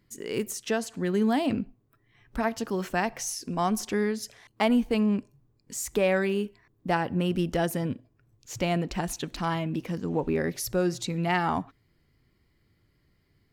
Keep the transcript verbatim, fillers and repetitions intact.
It's just really lame. Practical effects, monsters, anything scary that maybe doesn't stand the test of time because of what we are exposed to now.